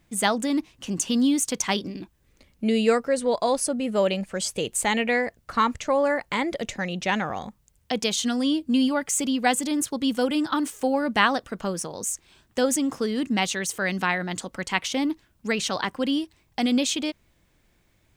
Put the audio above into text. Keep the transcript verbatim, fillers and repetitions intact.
Zeldin continues to tighten. New Yorkers will also be voting for state senator, comptroller, and attorney general. Additionally, New York City residents will be voting on four ballot proposals. Those include measures for environmental protection, racial equity, an initiative